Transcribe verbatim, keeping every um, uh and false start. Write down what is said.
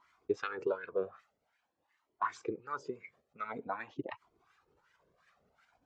esa vez, la verdad. Ah, es que no sé, no me, no me gira.